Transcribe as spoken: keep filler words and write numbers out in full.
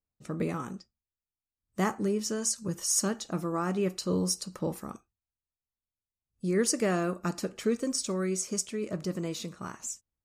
for beyond. That leaves us with such a variety of tools to pull from. Years ago, I took Truth in Stories History of Divination class.